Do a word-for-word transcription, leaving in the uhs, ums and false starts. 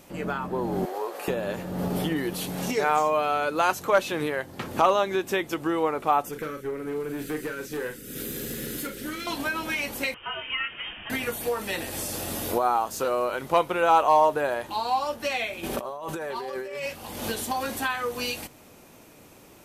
About. Whoa, okay. Huge. Huge. Now, uh, last question here. How long did it take to brew one of pots of coffee? One of, the, one of these big guys here. To brew, literally, it takes three to four minutes. Wow, so, and pumping it out all day. All day. All day, all baby. All day, this whole entire week.